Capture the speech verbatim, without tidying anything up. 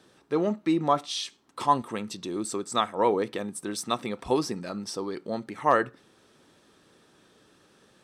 there won't be much conquering to do, so it's not heroic, and it's, there's nothing opposing them, so it won't be hard.